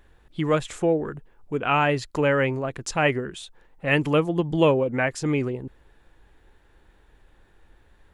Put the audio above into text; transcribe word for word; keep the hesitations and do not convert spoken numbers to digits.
He rushed forward, with eyes glaring like a tiger's, and leveled a blow at Maximilian.